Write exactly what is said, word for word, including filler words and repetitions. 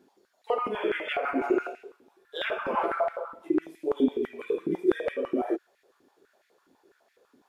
kon nga ne yaakaar lan moo tax ci bis moo leen di dimbali bis day bañ a bàyyi